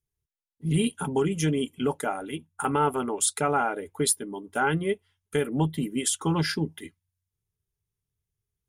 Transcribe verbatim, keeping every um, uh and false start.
Gli aborigeni locali amavano scalare queste montagne per motivi sconosciuti.